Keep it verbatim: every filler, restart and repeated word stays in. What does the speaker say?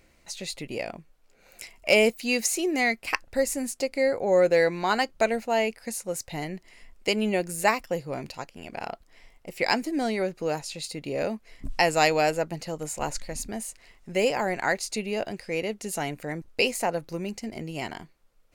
Master Studio. If you've seen their cat person sticker or their Monarch butterfly chrysalis pen, then you know exactly who I'm talking about. If you're unfamiliar with Blue Aster Studio, as I was up until this last Christmas, they are an art studio and creative design firm based out of Bloomington, Indiana.